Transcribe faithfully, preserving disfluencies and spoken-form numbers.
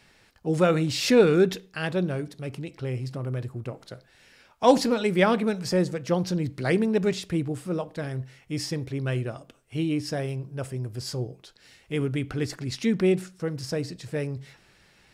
although he should add a note making it clear he's not a medical doctor. Ultimately, the argument that says that Johnson is blaming the British people for the lockdown is simply made up. He is saying nothing of the sort. It would be politically stupid for him to say such a thing.